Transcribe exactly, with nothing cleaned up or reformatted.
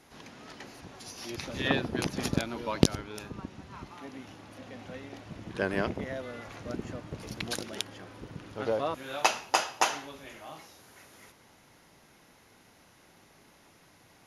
Yeah, it's good to see Daniel bike over there. Maybe you can try it. Down here? We have a one shop, it's a motorbike shop. Okay. That wasn't even us.